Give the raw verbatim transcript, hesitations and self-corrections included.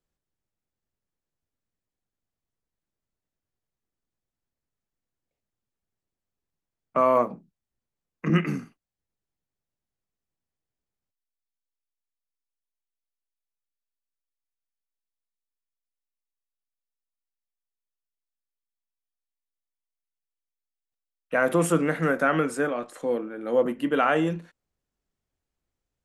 اه. يعني تقصد ان احنا نتعامل زي الاطفال اللي هو بتجيب العيل.